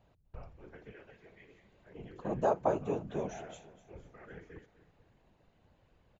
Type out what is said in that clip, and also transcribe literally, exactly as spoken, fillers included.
когда пойдет дождь?